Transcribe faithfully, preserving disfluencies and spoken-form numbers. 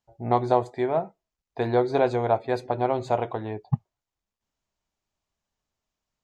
No exhaustiva, de llocs de la geografia espanyola on s'ha recollit.